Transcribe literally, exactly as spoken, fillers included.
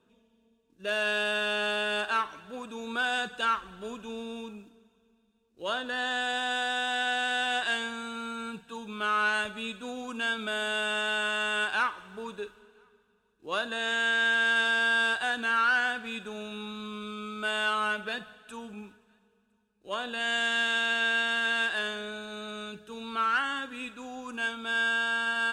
لا أعبد ما تعبدون ولا أنتم عابدون ما أعبد ولا أنا عابد ما عبدتم ولا أنتم عابدون ما